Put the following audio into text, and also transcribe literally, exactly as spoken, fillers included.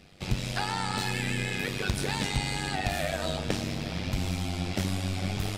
I could tell.